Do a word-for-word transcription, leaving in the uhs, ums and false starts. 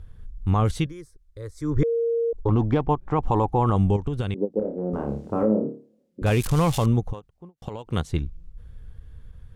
Mercedes S U V অনুজ্ঞাপত্ৰ ফলকৰ নম্বৰটো জানিব পৰা হোৱা নাই কাৰণ গাড়ীখনৰ সন্মুখত কোনো ফলক নাছিল।